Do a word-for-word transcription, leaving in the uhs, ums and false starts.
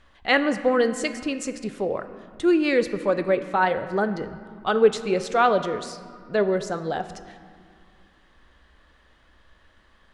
Anne was born in sixteen sixty-four, two years before the Great Fire of London, on which the astrologers, there were some left,